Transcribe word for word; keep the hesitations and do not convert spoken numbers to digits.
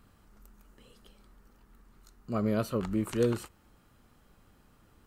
Bacon. I mean, that's what beef is.